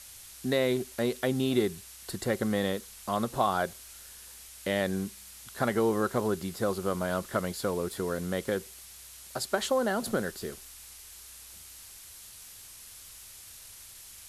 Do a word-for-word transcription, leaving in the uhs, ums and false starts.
Nay, I, I needed to take a minute on the pod and kind of go over a couple of details about my upcoming solo tour and make a, a special announcement or two.